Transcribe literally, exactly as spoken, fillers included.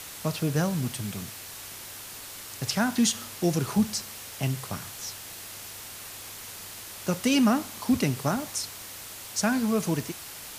wat we wel moeten doen. Het gaat dus over goed en kwaad. Dat thema, goed en kwaad, zagen we voor het